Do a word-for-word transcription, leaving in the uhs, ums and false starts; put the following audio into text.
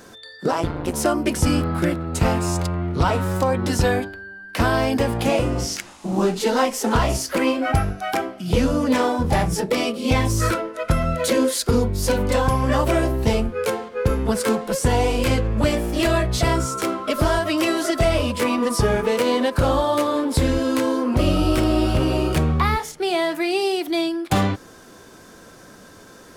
Like it's some big secret test, life or dessert kind of case. Would you like some ice cream? You know that's a big yes. Two scoops of don't overthink. One scoop or say it with your chest. If loving you's a daydream, then serve it in a cone to me. Ask me every evening.